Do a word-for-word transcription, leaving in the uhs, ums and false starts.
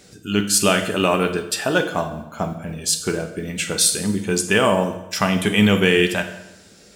looks like a lot of the telecom companies could have been interesting because they are all trying to innovate and